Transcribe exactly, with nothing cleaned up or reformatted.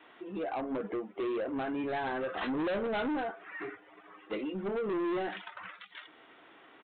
Cái ông mà trụ trì ở Manila là ông lớn lắm á, tỷ phú người á.